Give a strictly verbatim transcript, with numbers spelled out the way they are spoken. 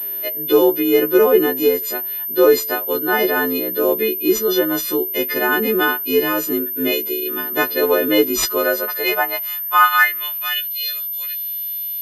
Dobi jer brojna djeca, doista od najranije dobi, izložena su ekranima i raznim medijima. Dakle, ovo je medijsko razotkrivanje, pa ajmo barem dijelom